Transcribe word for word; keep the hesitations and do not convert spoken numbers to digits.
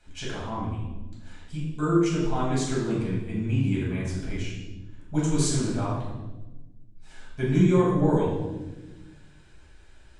Chickahominy. He urged upon Mister Lincoln immediate emancipation, which was soon adopted. The New York World